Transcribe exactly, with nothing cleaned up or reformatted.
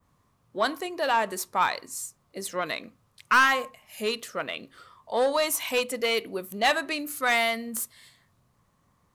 One thing that I despise is running. I hate running. Always hated it. We've never been friends.